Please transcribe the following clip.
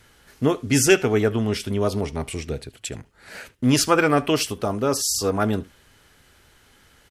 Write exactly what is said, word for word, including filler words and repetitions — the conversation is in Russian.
Но без этого, я думаю, что невозможно обсуждать эту тему. Несмотря на то, что там, да, с момента